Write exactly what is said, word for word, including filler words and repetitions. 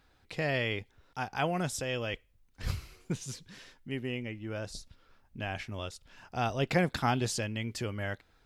Okay. I, I want to say, like, this is me being a U S nationalist, uh, like kind of condescending to America.